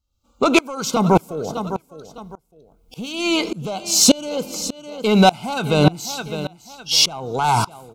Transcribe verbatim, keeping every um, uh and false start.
Look at verse number four. Verse number four. He that sitteth in the heavens shall laugh.